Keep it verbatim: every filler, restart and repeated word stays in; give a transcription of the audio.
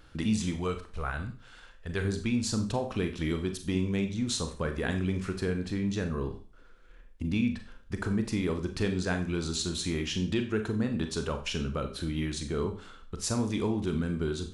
the easily worked plan, and there has been some talk lately of its being made use of by the angling fraternity in general. Indeed, the committee of the Thames Anglers Association did recommend its adoption about two years ago, but some of the older members